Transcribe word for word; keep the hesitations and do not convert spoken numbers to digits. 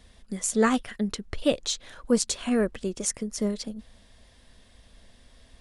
like unto pitch was terribly disconcerting.